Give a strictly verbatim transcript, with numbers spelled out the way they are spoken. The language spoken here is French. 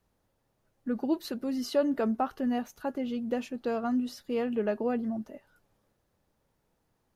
Le groupe se positionne comme partenaire stratégique d'acheteurs industriels de l'agroalimentaire.